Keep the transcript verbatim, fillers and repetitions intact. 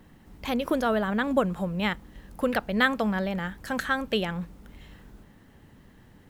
แทนที่คุณจะเอาเวลานั่งบ่นผมเนี่ยคุณกลับไปนั่งตรงนั้นเลยนะข้างๆเตียง